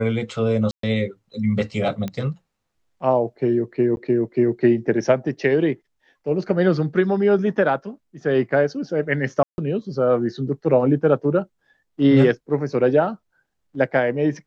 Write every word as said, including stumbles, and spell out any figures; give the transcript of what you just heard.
el hecho de, no sé, investigar, ¿me entiendes? Ah, ok, ok, ok, ok, ok, interesante, chévere. Todos los caminos. Un primo mío es literato y se dedica a eso, es en Estados Unidos, o sea, hizo un doctorado en literatura y yeah. es profesor allá. La academia dice